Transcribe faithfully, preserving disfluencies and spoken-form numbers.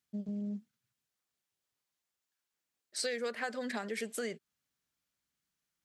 嗯，所以说他通常就是自己